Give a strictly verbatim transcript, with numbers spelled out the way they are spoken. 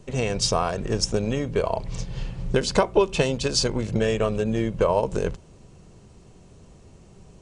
right-hand side is the new bill. There's a couple of changes that we've made on the new bill. The